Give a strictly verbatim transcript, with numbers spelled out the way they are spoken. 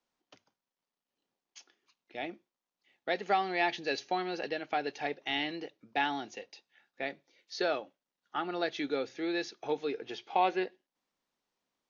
Okay. Write the following reactions as formulas, identify the type, and balance it. Okay. So I'm going to let you go through this. Hopefully, just pause it.